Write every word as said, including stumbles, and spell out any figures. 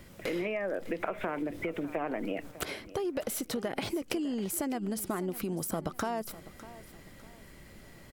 إن هي بتأثر على نفسيتهم فعلا يعني. طيب ست هدى، إحنا كل سنة بنسمع إنه في مسابقات